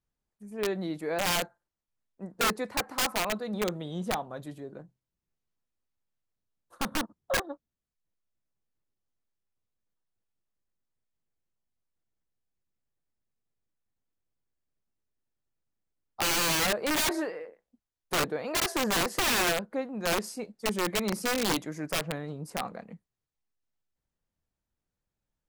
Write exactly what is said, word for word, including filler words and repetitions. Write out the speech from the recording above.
就是你觉得他，嗯，对，就他塌房了，对你有什么影响吗？就觉得，呃，应该是，对对，应该是人事跟你的心，就是跟你心理就是造成影响，感觉。